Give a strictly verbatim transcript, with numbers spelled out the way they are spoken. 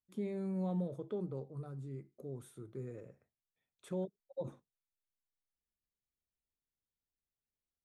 近はもうほとんど同じコースで、ちょうど